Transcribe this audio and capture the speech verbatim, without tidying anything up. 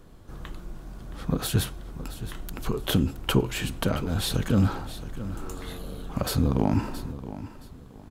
Let's just let's just put some torches down in a second. Second. That's another one. That's another one.